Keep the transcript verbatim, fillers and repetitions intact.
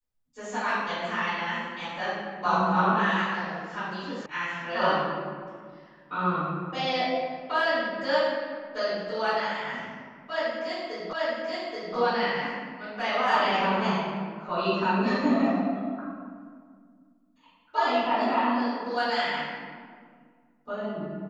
จะสลับกันทายนะแอมจะบอือกก่อนว่ามเออคำนี้คืออ่ะเริ่มค่ะอ่าเปเปิ้ลกึดตื่นตัวหนาเปิ้ลกึดตื่นตัวหนามันแปลว่าอะไรขออีกครั้งค่ะขออีกครั้งขอเปิ้ลอีกครั้งค่ะตื่นตัวหนาเปิ้ล